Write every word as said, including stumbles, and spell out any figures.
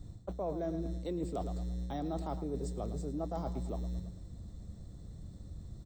A problem in the flock. I am not happy with this flock. This is not a happy flock.